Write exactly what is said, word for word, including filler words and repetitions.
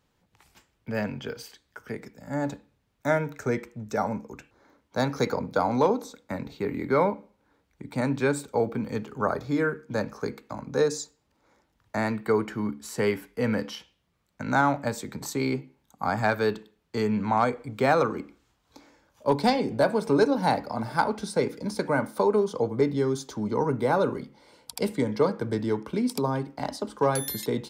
Then just click that and click download. Then click on downloads, and here you go. You can just open it right here, then click on this and go to save image. And now, as you can see, I have it in my gallery. Okay, that was the little hack on how to save Instagram photos or videos to your gallery. If you enjoyed the video, please like and subscribe to stay tuned.